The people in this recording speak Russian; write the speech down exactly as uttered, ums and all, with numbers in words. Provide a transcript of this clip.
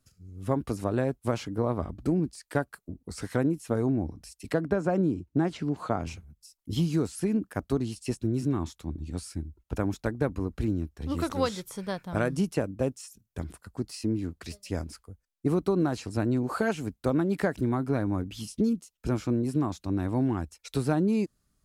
вам позволяет ваша голова обдумать, как сохранить свою молодость. И когда за ней начал ухаживать ее сын, который, естественно, не знал, что он ее сын, потому что тогда было принято, ну, как водится, да, там. родить и отдать там, в какую-то семью крестьянскую. И вот он начал за ней ухаживать, то она никак не могла ему объяснить, потому что он не знал, что она его мать, что за ней